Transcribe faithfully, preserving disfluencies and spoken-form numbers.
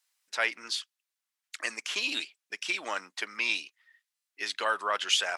Titans. And the key, the key one to me is guard Roger Sapp.